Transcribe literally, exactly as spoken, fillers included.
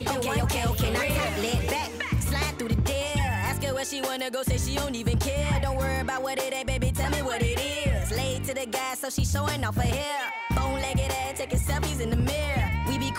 Okay, okay, okay, now tap, let back, slide through the deal. Ask her where she wanna go, say she don't even care. Don't worry about what it ain't, baby, tell me what it is. Laid to the gas, so she showing off her hair. Bone-legged ass, taking selfies in the mirror. We be